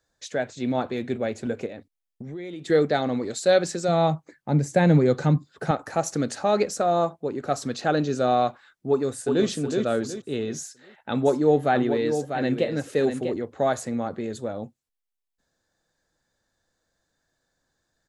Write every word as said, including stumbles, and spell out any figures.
strategy might be a good way to look at it. Really drill down on what your services are, understanding what your com- cu- customer targets are, what your customer challenges are, what your solution, what your solution to those solution is, and what your value and what is, your value and then getting the feel for get- what your pricing might be as well.